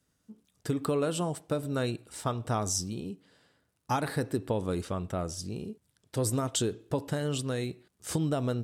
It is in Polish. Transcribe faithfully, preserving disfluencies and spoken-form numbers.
tylko leżą w pewnej fantazji, archetypowej fantazji, to znaczy potężnej, fundamentalnej